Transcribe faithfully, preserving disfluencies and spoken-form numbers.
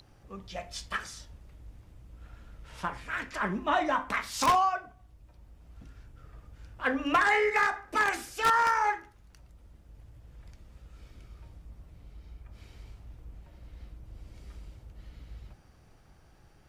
Und jetzt das. Verrat an meiner Person! An meiner Person!